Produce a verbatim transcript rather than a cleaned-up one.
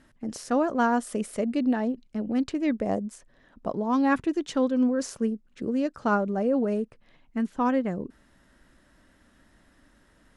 And so at last they said good night and went to their beds, but long after the children were asleep, Julia Cloud lay awake and thought it out.